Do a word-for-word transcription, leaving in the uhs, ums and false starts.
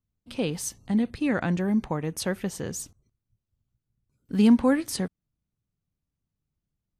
case and appear under Imported Surfaces. The Imported Surfaces